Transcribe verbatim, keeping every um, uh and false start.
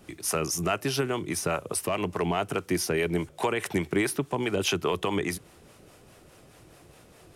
sa znatiželjom i sa stvarno promatrati sa jednim korektnim pristupom i da će o tome iz